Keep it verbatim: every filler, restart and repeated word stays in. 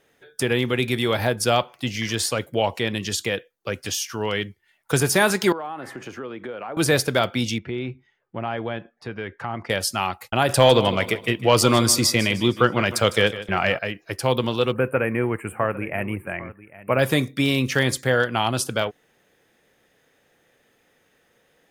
Did anybody give you a heads up? Did you just like walk in and just get like destroyed? Because it sounds like you were honest, which is really good. I was asked about B G P when I went to the Comcast knock, and I told them, I'm like, it, it wasn't on the C C N A blueprint when I took it. You know, I, I, I told them a little bit that I knew, which was hardly anything. But I think being transparent and honest about